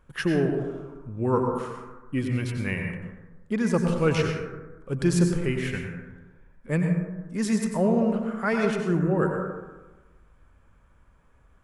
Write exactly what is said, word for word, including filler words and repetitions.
Actual work is misnamed. It is a pleasure, a dissipation, and is its own highest reward.